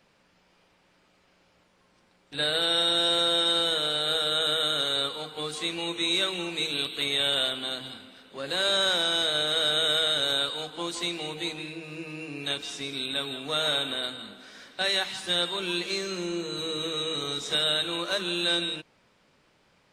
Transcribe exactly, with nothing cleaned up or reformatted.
لا أقسم بيوم القيامة ولا أقسم بالنفس اللوامة أيحسب الإنسان أن لن